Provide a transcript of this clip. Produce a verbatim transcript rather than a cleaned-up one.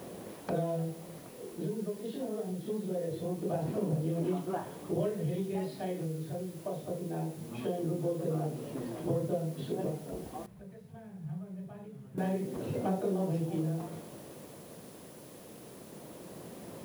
जुन लोकेसनहरू हामी चुज गरेछौँ त्यो वास्तवमा भन्यो भने वर्ल्ड हेरिटेज साइटहरू छन् पशुपतिनाथ स्वयं बौद्धनाथ बौद्ध स्तूप त्यसमा हाम्रो नेपाली नागरिक मात्र नभइकन